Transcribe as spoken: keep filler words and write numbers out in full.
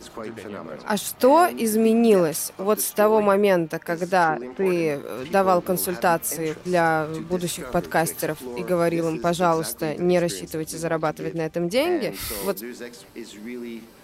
А что изменилось вот с того момента, когда ты давал консультации для будущих подкастеров и говорил им, пожалуйста, не рассчитывайте зарабатывать на этом деньги? Вот